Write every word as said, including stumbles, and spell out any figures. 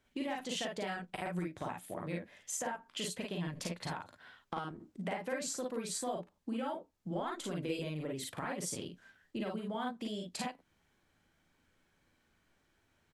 you'd have to shut down every platform. You're, stop just picking on TikTok. Um, that very slippery slope, we don't want to invade anybody's privacy. You know, we want the tech